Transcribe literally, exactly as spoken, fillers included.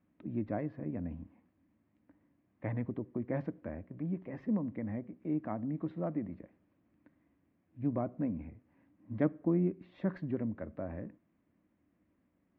तो ये जायज़ है या नहीं है? कहने को तो कोई कह सकता है कि भाई ये कैसे मुमकिन है कि एक आदमी को सज़ा दे दी जाए। यूँ बात नहीं है। जब कोई शख्स जुर्म करता है